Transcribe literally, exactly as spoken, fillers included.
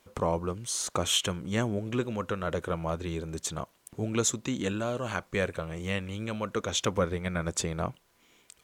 problems, கஷ்டம் ஏன் உங்களுக்கு மட்டும் நடக்கிற மாதிரி இருந்துச்சுன்னா, உங்களை சுற்றி எல்லாரும் ஹாப்பியாக இருக்காங்க, ஏன் நீங்கள் மட்டும் கஷ்டப்படுறீங்கன்னு நினச்சிங்கன்னா,